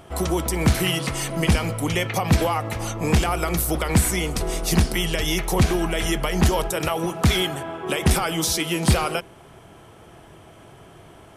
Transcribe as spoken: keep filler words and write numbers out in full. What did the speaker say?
ukuthi ngiphile mina ngigule phambi kwakho ngilala ngivuka ngisindi impila yikho lula yiba indoda nawe uqina la ekhaya ushiye injala